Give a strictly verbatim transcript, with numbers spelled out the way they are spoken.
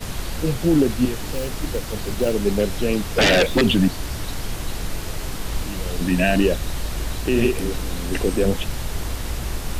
un pool di esperti per fronteggiare l'emergenza appoggio di ordinaria e ricordiamoci